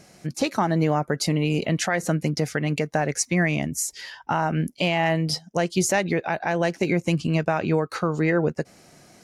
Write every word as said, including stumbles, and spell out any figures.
take on a new opportunity and try something different and get that experience. Um, and like you said, you're, I, I like that you're thinking about your career with the